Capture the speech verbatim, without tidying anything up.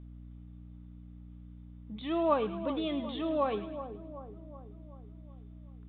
джой блин джой